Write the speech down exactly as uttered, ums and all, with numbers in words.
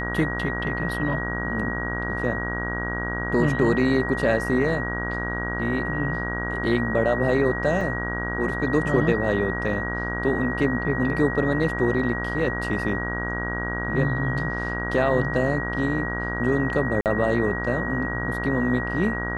ठीक ठीक ठीक है, सुनो। हम्म, ठीक है। तो हम्म स्टोरी ये कुछ ऐसी है कि हम्म, एक बड़ा भाई होता है और उसके दो छोटे हाँ भाई होते हैं। तो उनके ठीक ठीक। उनके ऊपर मैंने स्टोरी लिखी है अच्छी सी। ठीक है। हम्म हम्म क्या हम्म होता है कि जो उनका बड़ा भाई होता है उन, उसकी मम्मी की